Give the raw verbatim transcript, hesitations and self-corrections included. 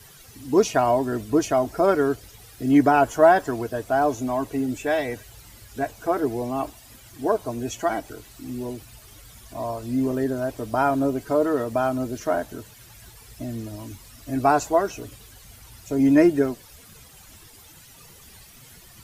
bush hog or bush hog cutter, and you buy a tractor with a thousand R P M shaft, that cutter will not work on this tractor. You will, uh, you will either have to buy another cutter or buy another tractor, and um, and vice versa. So you need to